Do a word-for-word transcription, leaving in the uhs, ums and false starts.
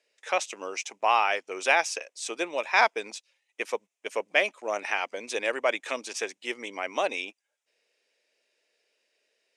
customers to buy those assets. So then what happens if a if a bank run happens and everybody comes and says, give me my money,